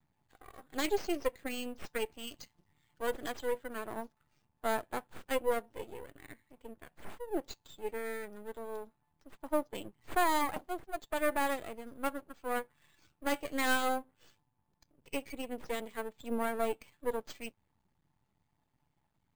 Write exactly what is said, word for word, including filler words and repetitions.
And I just used a cream spray paint. It wasn't necessarily for metal, but that's, I love the U in there. I think that's so much cuter and a little, just the whole thing. So I feel so much better about it. I didn't love it before. Like it now. It could even stand to have a few more like little treats.